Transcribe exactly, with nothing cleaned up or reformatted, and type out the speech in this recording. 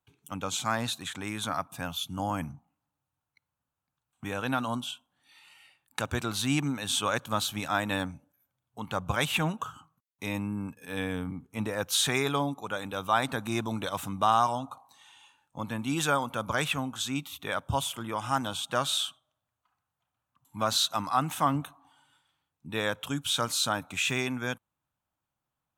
Und das heißt, ich lese ab Vers neun. Wir erinnern uns, Kapitel sieben ist so etwas wie eine Unterbrechung in, äh, in der Erzählung oder in der Weitergebung der Offenbarung. Und in dieser Unterbrechung sieht der Apostel Johannes das, was am Anfang der Trübsalzeit geschehen wird.